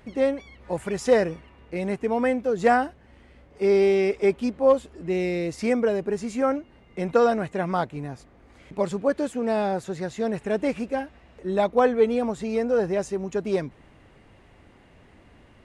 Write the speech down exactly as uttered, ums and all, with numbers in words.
Ofrecer en este momento ya eh, equipos de siembra de precisión en todas nuestras máquinas. Por supuesto es una asociación estratégica, la cual veníamos siguiendo desde hace mucho tiempo.